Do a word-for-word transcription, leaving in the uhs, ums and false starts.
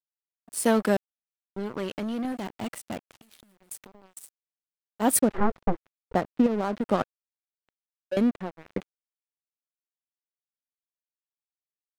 So good. Absolutely. And you know that expectation of His goodness, that's what happens. That theological been covered.